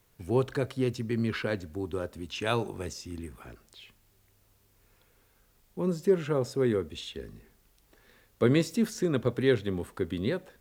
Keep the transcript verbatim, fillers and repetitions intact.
Вот как я тебе мешать буду, отвечал Василий Иванович. Он сдержал свое обещание. Поместив сына по-прежнему в кабинет,